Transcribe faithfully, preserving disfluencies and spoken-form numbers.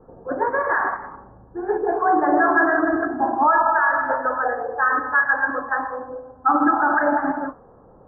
हो जाएगा ना। फिर देखो येलो कलर में तो बहुत सारे येलो कलर है, चांद का कलर होता है, हम जो कपड़े पहनते